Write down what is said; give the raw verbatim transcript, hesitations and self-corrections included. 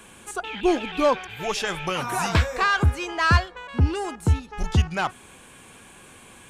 Bourdok. Gros chef bandit. Cardinal nous dit. Pour kidnap.